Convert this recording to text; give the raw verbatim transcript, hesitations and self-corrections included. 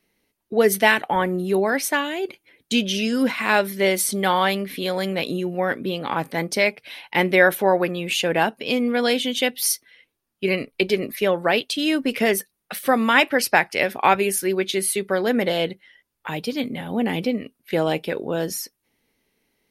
Was that on your side? Did you have this gnawing feeling that you weren't being authentic, and therefore when you showed up in relationships, you didn't, it didn't feel right to you? Because from my perspective, obviously, which is super limited, I didn't know, and I didn't feel like it was